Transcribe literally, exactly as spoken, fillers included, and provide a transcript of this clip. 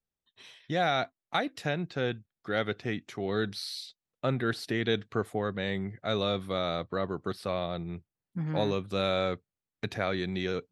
Yeah, I tend to gravitate towards understated performing. I love uh, Robert Bresson, all Mm-hmm. of the Italian neo